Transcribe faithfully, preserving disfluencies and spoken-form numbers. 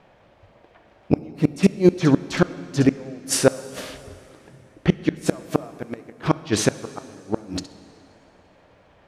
When you continue to return to the old self, pick yourself up and make a conscious effort